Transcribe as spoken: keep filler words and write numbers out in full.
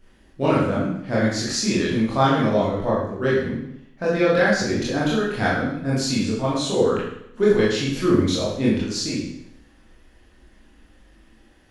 One of them, having succeeded in climbing along a part of the rigging, had the audacity to enter a cabin and seize upon a sword, with which he threw himself into the sea.